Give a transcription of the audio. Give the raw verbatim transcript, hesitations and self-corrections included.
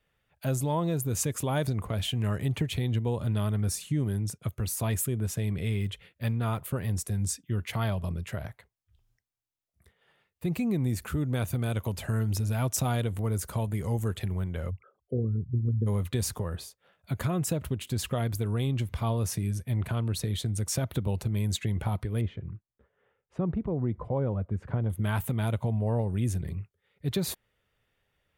as long as the six lives in question are interchangeable anonymous humans of precisely the same age and not, for instance, your child on the track. Thinking in these crude mathematical terms is outside of what is called the Overton window, or the window of discourse, a concept which describes the range of policies and conversations acceptable to mainstream population. Some people recoil at this kind of mathematical moral reasoning. It just